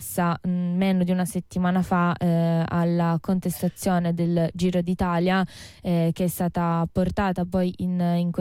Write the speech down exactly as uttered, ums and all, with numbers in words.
persa mh, meno di una settimana fa eh, alla contestazione del Giro d'Italia, eh, che è stata portata poi in, in